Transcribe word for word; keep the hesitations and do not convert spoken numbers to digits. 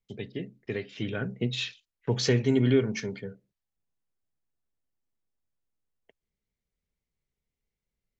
Peki direkt fiilen hiç. Çok sevdiğini biliyorum çünkü.